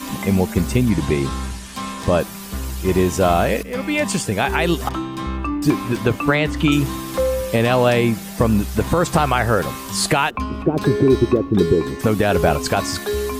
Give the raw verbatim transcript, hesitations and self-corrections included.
and will continue to be. But it is, uh, it, it'll be interesting. I, I the, the Fransky in L A from the first time I heard him. Scott. Scott's as good as it gets in the business. No doubt about it. Scott's